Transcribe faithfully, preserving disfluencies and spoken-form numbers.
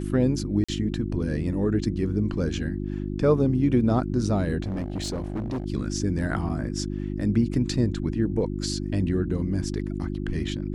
friends wish you to play in order to give them pleasure, tell them you do not desire to make yourself ridiculous in their eyes, and be content with your books and your domestic occupation.